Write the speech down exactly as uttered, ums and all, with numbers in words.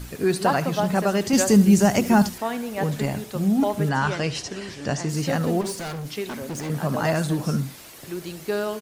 der österreichischen Kabarettistin Lisa Eckert und der guten Nachricht, dass sie sich an Ostern vom Eiersuchen